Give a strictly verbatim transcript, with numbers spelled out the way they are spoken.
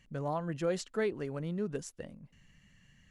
Milon rejoiced greatly when he knew this thing.